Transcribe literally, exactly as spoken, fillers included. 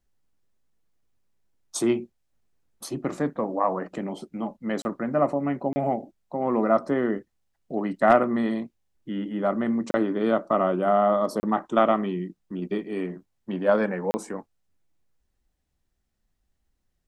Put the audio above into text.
Sí, sí, perfecto. Wow, es que no, no, me sorprende la forma en cómo, cómo lograste ubicarme y, y darme muchas ideas para ya hacer más clara mi, mi, ide- eh, mi idea de negocio.